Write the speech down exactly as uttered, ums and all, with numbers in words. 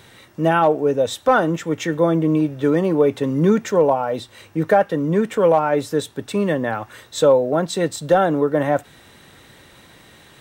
Now with a sponge, which you're going to need to do anyway to neutralize, you've got to neutralize this patina now. So once it's done, we're going to have